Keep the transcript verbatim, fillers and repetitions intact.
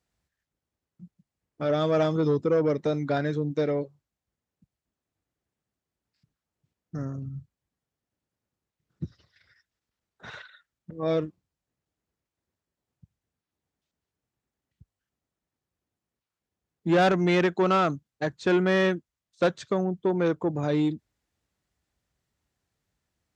आराम आराम से धोते रहो बर्तन, गाने सुनते रहो। हाँ। और यार मेरे को ना, एक्चुअल में सच कहूं तो मेरे को भाई